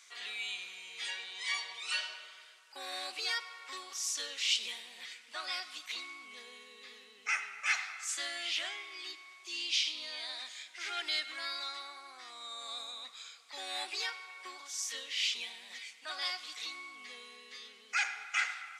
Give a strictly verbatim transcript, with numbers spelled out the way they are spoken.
On vient pour ce chien dans la vitrine, ce joli petit chien jaune et blanc. Qu'on vient pour ce chien dans la vitrine.